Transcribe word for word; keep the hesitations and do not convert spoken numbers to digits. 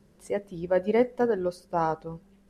Iniziativa diretta dello Stato.